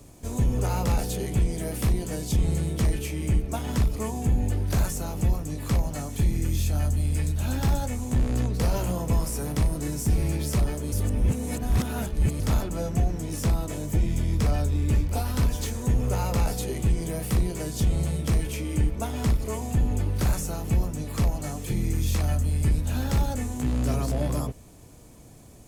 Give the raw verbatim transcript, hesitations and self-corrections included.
بچگی رفیق جینگه کی محروم تصور میکنم پیشم این هر روز در آسمون زیر زمین قلبمون میزنه بی دلیل برجون بچگی رفیق جینگه کی محروم تصور میکنم پیشم این هر روز در موقعم